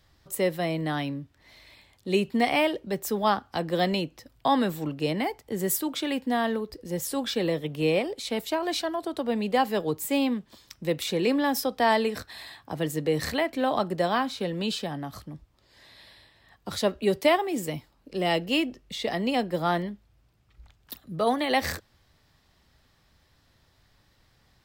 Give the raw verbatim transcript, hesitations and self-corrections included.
צבע עיניים. להתנהל בצורה אגרנית או מבולגנת זה סוג של התנהלות, זה סוג של הרגל שאפשר לשנות אותו במידה ורוצים ובשלים לעשות תהליך, אבל זה בהחלט לא הגדרה של מי שאנחנו. עכשיו, יותר מזה, להגיד שאני אגרן, בואו נלך